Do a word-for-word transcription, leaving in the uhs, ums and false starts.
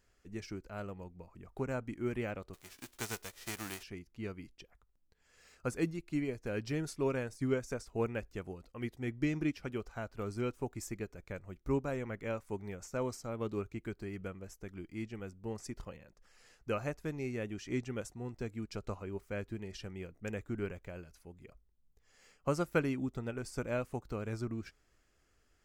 Egyesült Államokba, hogy a korábbi őrjáratok és ütközetek sérüléseit kijavítsák. Az egyik kivétel James Lawrence U S S Hornetje volt, amit még Bainbridge hagyott hátra a Zöld-foki szigeteken, hogy próbálja meg elfogni a Sao Salvador kikötőjében veszteglő H M S Bonsit hajánt, de a hetvennégy ágyús H M S Montague csatahajó feltűnése miatt menekülőre kellett fogja. Hazafelé úton először elfogta a Resolution